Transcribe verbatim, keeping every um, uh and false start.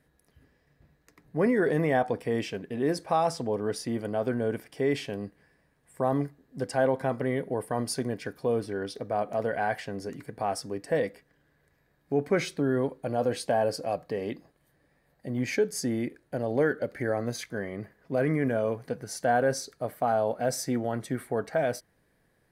When you're in the application, it is possible to receive another notification from the title company or from Signature Closers about other actions that you could possibly take. We'll push through another status update, and you should see an alert appear on the screen letting you know that the status of file S C one two four test